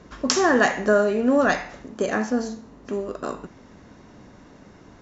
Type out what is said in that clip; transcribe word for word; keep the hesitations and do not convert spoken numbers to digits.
okay lah like the you know like they ask us do um